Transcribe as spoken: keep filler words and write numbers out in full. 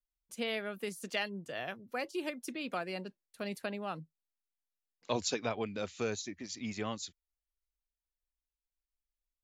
tier of this agenda. Where do you hope to be by the end of twenty twenty-one? I'll take that one first. It's an easy answer.